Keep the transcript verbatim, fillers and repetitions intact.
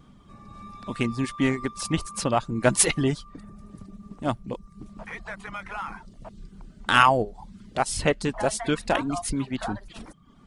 Okay, in diesem Spiel gibt es nichts zu lachen, ganz ehrlich. Ja, Hinterzimmer klar. Au. Das hätte, das dürfte eigentlich ziemlich wehtun.